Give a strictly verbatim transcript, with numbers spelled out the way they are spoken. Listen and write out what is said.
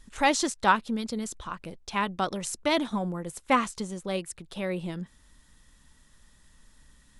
Precious document in his pocket, Tad Butler sped homeward as fast as his legs could carry him.